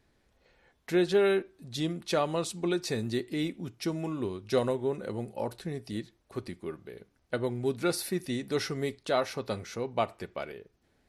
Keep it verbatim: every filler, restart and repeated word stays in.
Treasurer Jim চামার্স বলেছেন যে এই উচ্চমূল্য জনগণ এবং অর্থনীতির ক্ষতি করবে এবং মুদ্রাস্ফীতি দশমিক চার শতাংশ বাড়তে পারে।